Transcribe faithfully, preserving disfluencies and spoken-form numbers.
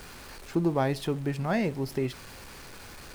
শুধু বাইশ চব্বিশ নয়, একুশ তেইশ